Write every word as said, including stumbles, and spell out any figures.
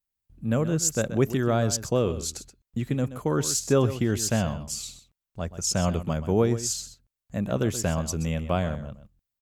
Notice that with your eyes closed, you can of course still hear sounds, like the sound of my voice and other sounds in the environment.